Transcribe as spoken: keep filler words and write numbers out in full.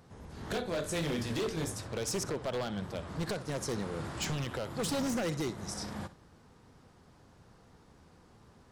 Как вы оцениваете деятельность российского парламента? Никак не оцениваю. Почему никак? Потому что я не знаю их деятельность.